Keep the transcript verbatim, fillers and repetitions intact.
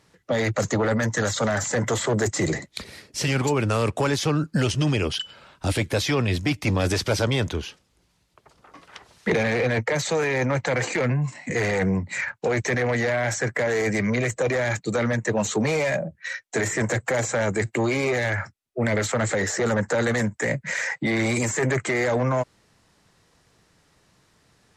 país, particularmente en la zona centro-sur de Chile. Señor gobernador, ¿cuáles son los números? Afectaciones, víctimas, desplazamientos. Mira, en el caso de nuestra región, eh, hoy tenemos ya cerca de diez mil hectáreas totalmente consumidas, trescientas casas destruidas, una persona fallecida lamentablemente, y incendios que aún no